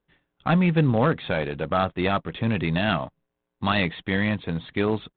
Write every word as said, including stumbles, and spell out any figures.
I'm even more excited about the opportunity now. My experience and skills